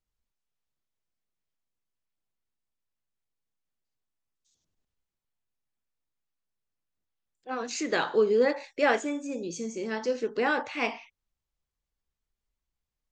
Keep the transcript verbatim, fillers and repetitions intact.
嗯，是的，我觉得比较先进女性形象就是不要太